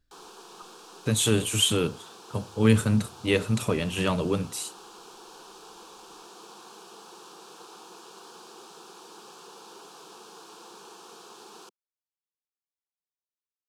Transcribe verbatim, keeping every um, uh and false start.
但是就是哦我也很也很讨厌这样的问题。